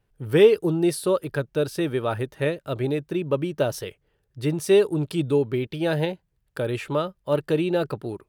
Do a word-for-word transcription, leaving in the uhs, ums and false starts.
वे उन्नीस सौ इकहत्तर से विवाहित हैं अभिनेत्री बबीता से, जिनसे उनकी दो बेटियाँ हैं, करिश्मा और करीना कपूर।